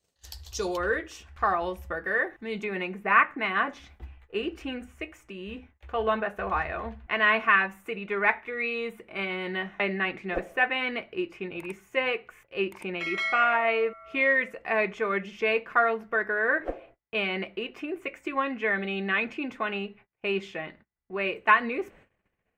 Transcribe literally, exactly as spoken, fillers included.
George Carlsberger. I'm going to do an exact match. eighteen sixty, Columbus, Ohio. And I have city directories in, in nineteen oh seven, eighteen eighty-six, eighteen eighty-five. Here's a George J. Carlsberger in eighteen sixty-one, Germany, nineteen twenty, patient. Wait, that news